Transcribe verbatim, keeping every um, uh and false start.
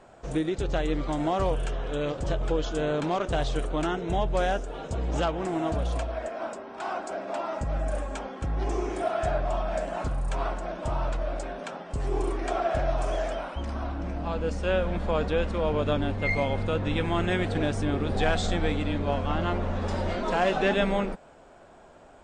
بلیط رو تهیه میکنن ما رو ما رو تشویق کنن، ما باید زبون اونا باشیم. حادثه اون فاجعه تو آبادان اتفاق افتاد دیگه، ما نمیتونستیم امروز جشنی بگیریم، واقعا هم ته دلمون